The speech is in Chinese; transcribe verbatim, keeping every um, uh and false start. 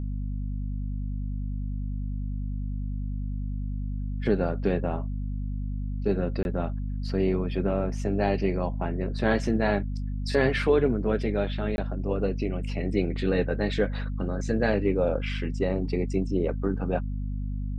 是的，对的。对的，对的，所以我觉得现在这个环境，虽然现在虽然说这么多这个商业很多的这种前景之类的，但是可能现在这个时间，这个经济也不是特别